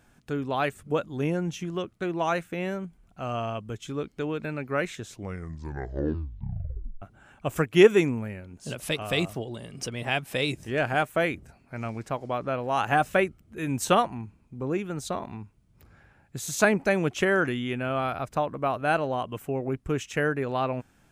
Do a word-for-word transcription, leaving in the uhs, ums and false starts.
through life, what lens you look through life in, uh, but you look through it in a gracious lens and a home. A forgiving lens. And a fa- uh, faithful lens. I mean, have faith. Yeah, have faith. And uh, we talk about that a lot. Have faith in something. Believe in something. It's the same thing with charity. You know, I, I've talked about that a lot before. We push charity a lot on